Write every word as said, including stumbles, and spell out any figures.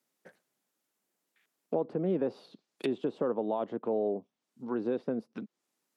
Well, to me, this is just sort of a logical resistance